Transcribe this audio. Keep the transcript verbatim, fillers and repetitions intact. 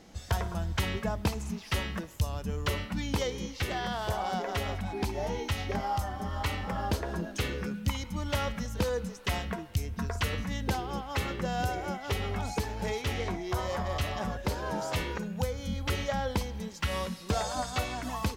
I'm man come with a message from the Father of creation. Father of creation. To the people of this earth, it's time to get yourself in order. Hey, yeah, yeah. You see the way we are living is not right.